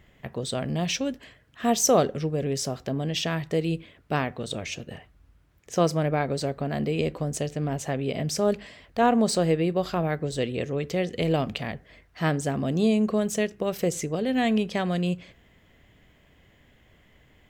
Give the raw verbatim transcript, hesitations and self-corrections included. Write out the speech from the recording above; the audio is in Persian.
برگزار نشد، هر سال روبروی ساختمان شهرداری برگزار شده. سازمان برگزار کننده یک کنسرت مذهبی امسال در مصاحبه‌ای با خبرگزاری رویترز اعلام کرد همزمانی این کنسرت با فستیوال رنگین کمانی